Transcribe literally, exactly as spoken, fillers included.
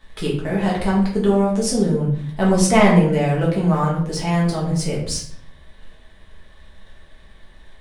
Keebler had come to the door of the saloon and was standing there looking on with his hands on his hips.